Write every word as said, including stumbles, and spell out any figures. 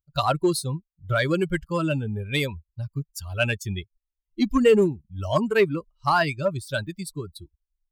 Car కోసం డ్రైవర్ని పెట్టుకోవాలన్న నిర్ణయం నాకు చాలా నచ్చింది. ఇప్పుడు నేను లాంగ్ డ్రైవ్లో హాయిగా విశ్రాంతి తీసుకోవచ్చు.